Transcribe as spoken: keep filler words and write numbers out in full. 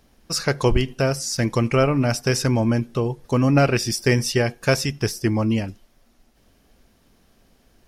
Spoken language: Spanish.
Los jacobitas se encontraron hasta ese momento con una resistencia casi testimonial.